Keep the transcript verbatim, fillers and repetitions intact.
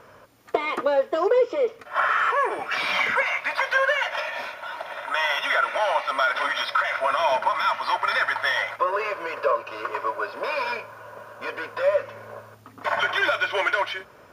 That was delicious. Oh, shit. Did you do that? Man, you gotta warn somebody before you just crack one off. My mouth was open and everything. Believe me, donkey, if it was me, you'd be dead. Look, you love this woman, don't you?